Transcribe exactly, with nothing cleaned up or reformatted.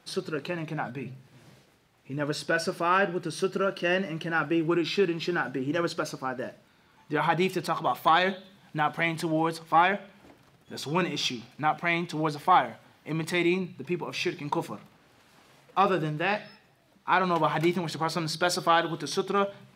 sutra can and cannot be. He never specified what the sutra can and cannot be, what it should and should not be. He never specified that. There are hadith that talk about fire, not praying towards fire. That's one issue, not praying towards a fire, imitating the people of shirk and kufr. Other than that, I don't know of a hadith in which the Prophet specified what the sutra